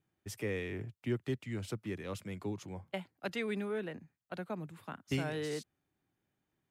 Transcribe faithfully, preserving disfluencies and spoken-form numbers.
skal dyrke det dyr, så bliver det også med en god tur. Ja, og det er jo i Nordjylland, og der kommer du fra. Det... Så, øh,